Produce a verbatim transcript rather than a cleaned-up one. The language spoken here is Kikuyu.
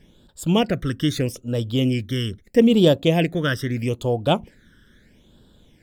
smart applications na ingĩ nyingĩ. Itemi rĩake harĩ kũgacĩrithia ũtonga